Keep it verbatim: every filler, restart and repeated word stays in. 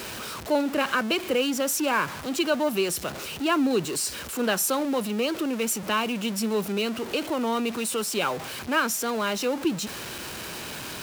Contra a B três S A, antiga Bovespa, e a Moody's, Fundação Movimento Universitário de Desenvolvimento Econômico e Social. Na ação, a AGU pediu...